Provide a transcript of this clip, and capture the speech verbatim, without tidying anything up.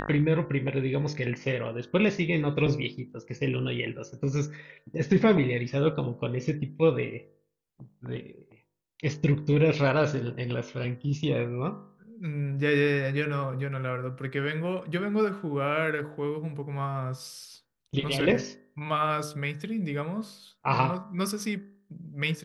primero, primero, digamos que el cero. Después le siguen otros viejitos, que es el uno y el dos. Entonces, estoy familiarizado como con ese tipo de, de estructuras raras en, en las franquicias, ¿no? Mm, ya, ya, ya, yo no, yo no, la verdad, porque vengo, yo vengo de jugar juegos un poco más, no sé, ¿Lineales? más mainstream, digamos. No, Ajá. no sé si mainstream